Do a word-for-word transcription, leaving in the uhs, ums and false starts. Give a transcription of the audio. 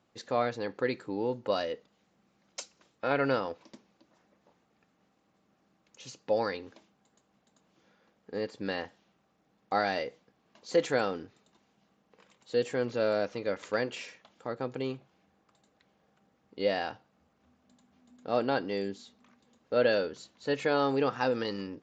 these cars, and they're pretty cool, but I don't know. It's just boring. And it's meh. Alright. Citroen. Citroen's, uh, I think, a French car company. Yeah. Oh, not news. Photos. Citroen, we don't have them in